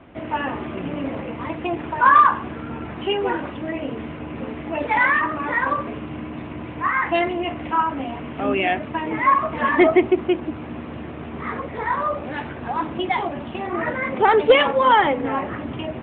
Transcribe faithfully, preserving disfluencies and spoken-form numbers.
I can clap two or three. Wait, send me a comment. Oh, yeah. I want to see that. Come get one.